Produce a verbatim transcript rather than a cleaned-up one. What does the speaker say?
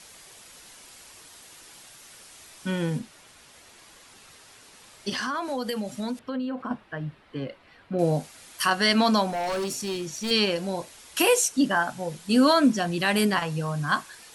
うん。いや、もうでも本当に良かった行って。もう食べ物も美味しいし、もう景色がもう日本じゃ見られないような